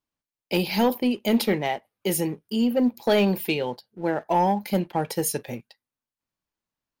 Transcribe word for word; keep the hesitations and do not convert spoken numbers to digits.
A healthy internet is an even playing field where all can participate.